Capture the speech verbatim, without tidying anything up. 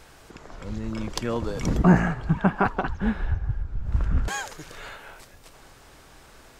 And then you killed it.